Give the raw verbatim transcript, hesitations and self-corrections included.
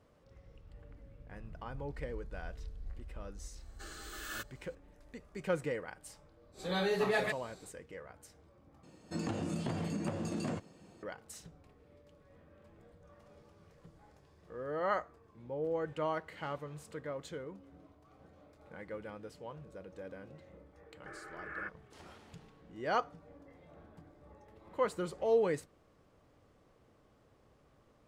And I'm okay with that because uh, because be, because gay rats. That's all I have to say. Gay rats. Rats. More dark caverns to go to. Can I go down this one? Is that a dead end? Can I slide down? Yep. Of course, there's always